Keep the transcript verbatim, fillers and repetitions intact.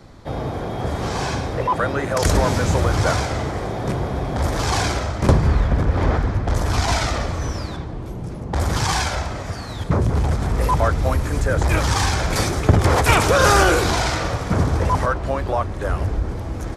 Friendly Hellstorm missile inbound. Hardpoint contested. Hardpoint locked down.